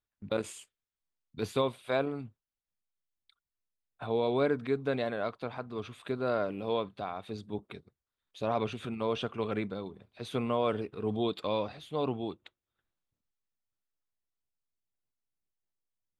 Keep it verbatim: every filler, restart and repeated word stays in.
بس بس هو فعلا، هو وارد جدا يعني. اكتر حد بشوف كده اللي هو بتاع فيسبوك كده. بصراحة بشوف ان هو شكله غريب قوي، يعني تحسه ان هو ر- روبوت. اه تحس ان هو روبوت.